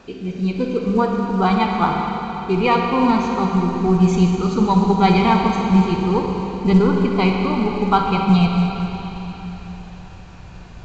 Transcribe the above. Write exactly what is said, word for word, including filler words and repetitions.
Jadinya itu muat cukup banyak lah. Jadi aku nge-stok buku di situ, semua buku pelajaran aku stok di situ. Dan dulu kita itu buku paketnya itu